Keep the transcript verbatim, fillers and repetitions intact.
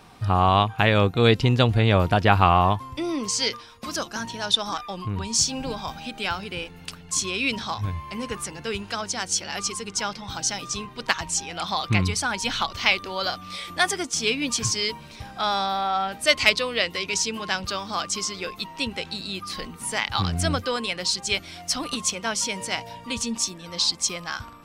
好，还有各位听众朋友，大家好。嗯，是，不是我刚刚提到说哈，我们文心路哈一条一条捷运哈，那个整个都已经高架起来，而且这个交通好像已经不打结了哈，感觉上已经好太多了。嗯、那这个捷运其实，呃，在台中人的一个心目当中哈，其实有一定的意义存在啊、哦。嗯、这么多年的时间，从以前到现在，历经几年的时间啊。